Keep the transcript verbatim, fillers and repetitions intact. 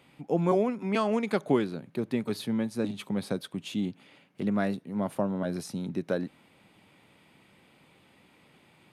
A minha única coisa que eu tenho com esse filme, antes da gente começar a discutir ele mais, de uma forma mais assim, detalhada,